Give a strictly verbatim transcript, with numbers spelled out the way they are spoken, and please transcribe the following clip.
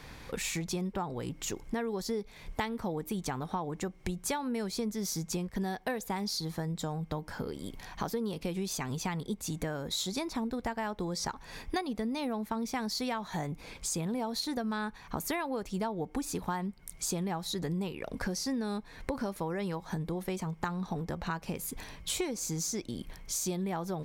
时间段为主。那如果是单口我自己讲的话，我就比较没有限制时间，可能二三十分钟都可以。好，所以你也可以去想一下，你一集的时间长度大概要多少？那你的内容方向是要很闲聊式的吗？好，虽然我有提到我不喜欢闲聊式的内容，可是呢，不可否认有很多非常当红的 podcast 确实是以闲聊这种